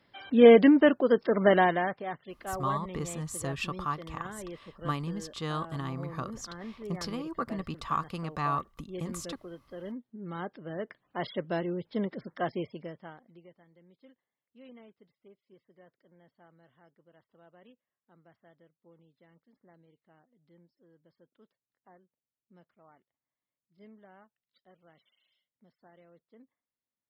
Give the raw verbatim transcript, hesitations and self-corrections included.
Small Business Social Podcast. My name is Jill and I am your host. And today we're going to be talking about the Instagram. የዩናይትድ ስቴትስ የስጋት ቅነሳ መርሃ ግብር አስተባባሪ አምባሳደር ቦኒ ጃንክንስ ለአሜሪካ ድምጽ በሰጡት ቃል መክረዋል። ጅምላ ጨራሽ መሳሪያዎችን